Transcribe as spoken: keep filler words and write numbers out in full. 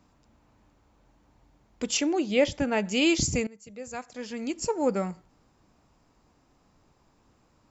почему ешь ты надеешься и на тебе завтра жениться буду